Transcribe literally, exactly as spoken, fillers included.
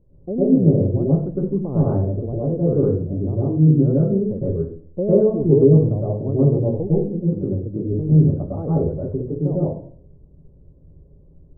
Any man who wants to pursue crime as a life diversion and does not read the American newspapers fails to avail himself of one of the most potent instruments for the attainment of the highest artistic results.